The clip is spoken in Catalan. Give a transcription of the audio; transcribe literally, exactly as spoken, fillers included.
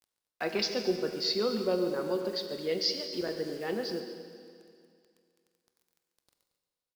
Aquesta competició li va donar molta experiència i va tenir ganes de